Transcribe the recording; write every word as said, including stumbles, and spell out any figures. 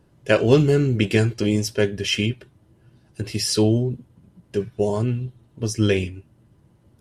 The old man began to inspect the sheep, and he saw the one was lame.